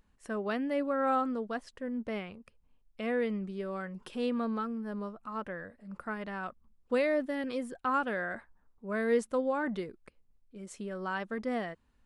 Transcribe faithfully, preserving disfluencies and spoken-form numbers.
So when they were on the western bank, Arinbjorn came among them of Otter, and cried out, "Where then is Otter? Where is the Warduke? Is he alive or dead?"